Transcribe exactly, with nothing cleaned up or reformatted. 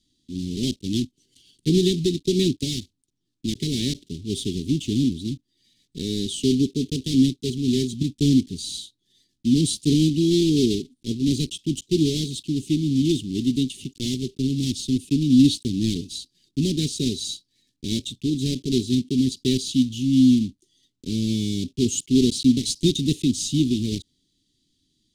na Europa, né? Eu me lembro dele comentar, naquela época, ou seja, vinte anos, né? É, sobre o comportamento das mulheres britânicas, mostrando algumas atitudes curiosas que o feminismo ele identificava como uma ação feminista nelas. Uma dessas uh, atitudes era, por exemplo, uma espécie de uh, postura assim, bastante defensiva em relação